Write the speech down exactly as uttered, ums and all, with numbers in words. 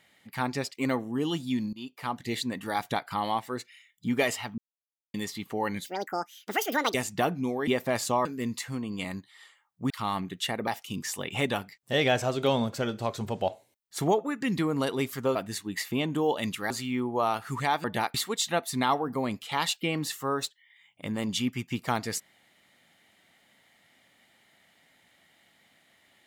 contest in a really unique competition that draft dot com offers. You guys have seen this before, and it's really cool. But first, we're joined by guest Doug Norrie, D F S R, and then tuning in, we come to chat about King Slate. Hey, Doug. Hey, guys. How's it going? I'm excited to talk some football. So what we've been doing lately for those uh, this week's FanDuel and draft, you uh, who have our dot, we switched it up, so now we're going cash games first, and then G P P contests.